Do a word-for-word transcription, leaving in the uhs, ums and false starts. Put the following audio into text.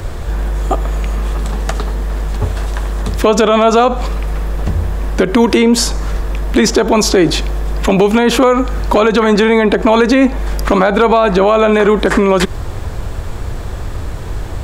First, the runners up, the two teams, please step on stage. From Bhubaneswar, College of Engineering and Technology, from Hyderabad, Jawaharlal Nehru Technology.